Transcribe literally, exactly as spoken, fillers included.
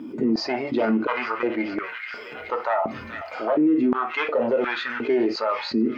इनसे ही जानकारी मिले वीडियो तथा वन्य जीवों के कंजर्वेशन के हिसाब से